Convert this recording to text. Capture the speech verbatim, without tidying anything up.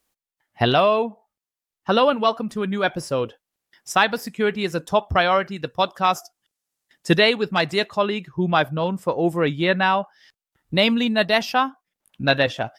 Hello? Hello and welcome to a new episode. Cybersecurity is a top priority, the podcast. Today with my dear colleague, whom I've known for over a year now, namely Nadesha. Nadesha,